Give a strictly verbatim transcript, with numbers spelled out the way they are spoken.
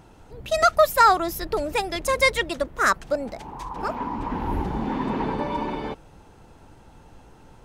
피나코사우루스 동생들 찾아주기도 바쁜데. 어?